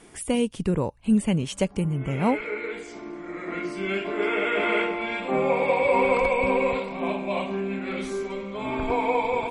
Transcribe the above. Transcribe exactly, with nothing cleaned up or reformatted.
흑사의 기도로 행사는 시작됐는데요.